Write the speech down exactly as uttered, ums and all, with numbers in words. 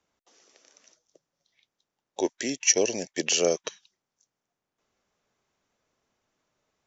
купи черный пиджак